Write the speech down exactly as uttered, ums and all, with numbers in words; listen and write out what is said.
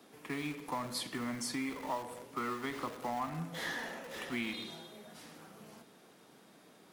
Constituency of Berwick-upon-Tweed.